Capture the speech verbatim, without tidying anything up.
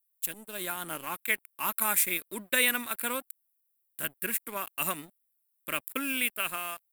Chandrayaan rocket आकाशे उड्डयनम् अकरोत्। तद्दृष्ट्वा अहं प्रफुल्लितः